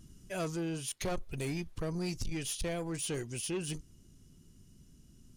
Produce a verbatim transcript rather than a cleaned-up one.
Others company Prometheus Tower Services